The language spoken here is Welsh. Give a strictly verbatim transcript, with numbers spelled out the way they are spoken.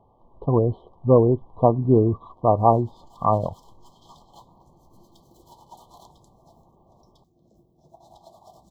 tywyll, fywyd, cefngiwch, barhaus, hael.